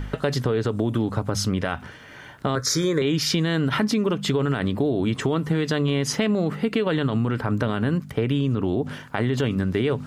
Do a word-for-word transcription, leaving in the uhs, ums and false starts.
까지 더해서 모두 갚았습니다. 어, 지인 A씨는 한진그룹 직원은 아니고 이 조원태 회장의 세무 회계 관련 업무를 담당하는 대리인으로 알려져 있는데요.